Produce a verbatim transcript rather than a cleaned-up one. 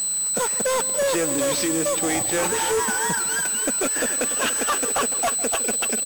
Jim, did you see this tweet, Jim?